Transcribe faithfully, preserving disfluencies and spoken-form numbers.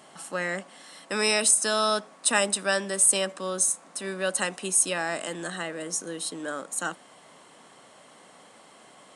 software, and we are still trying to run the samples through real-time P C R and the high-resolution melt software.